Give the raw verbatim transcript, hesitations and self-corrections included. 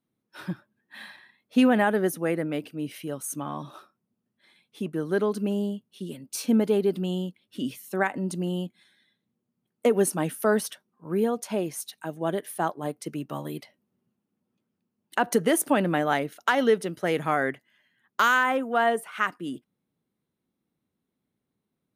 He went out of his way to make me feel small. He belittled me. He intimidated me. He threatened me. It was my first real taste of what it felt like to be bullied. Up to this point in my life, I lived and played hard. I was happy.